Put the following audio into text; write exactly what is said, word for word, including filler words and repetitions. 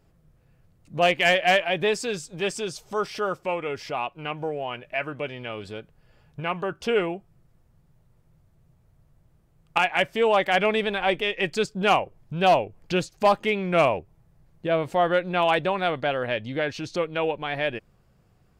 Like, I, I, I, this is this is for sure Photoshop. Number one, everybody knows it. Number two, I, I feel like I don't even, I, it, it just, no. No. Just fucking no. You have a far better, no, I don't have a better head. You guys just don't know what my head is.